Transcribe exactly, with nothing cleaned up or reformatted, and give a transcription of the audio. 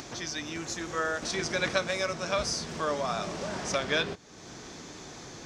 She's a YouTuber. She's gonna come hang out at the house for a while. Sound good?